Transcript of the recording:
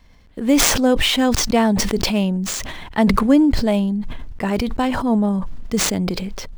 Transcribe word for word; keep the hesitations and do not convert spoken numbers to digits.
This slope shelved down to the Thames, and Gwynplaine, guided by Homo, descended it.